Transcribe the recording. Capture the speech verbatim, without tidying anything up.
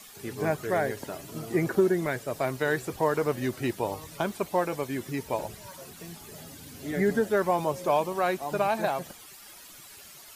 people, That's including right. yourself. Including myself. I'm very supportive of you people. I'm supportive of you people. Thank you. You deserve almost all the rights almost that I have.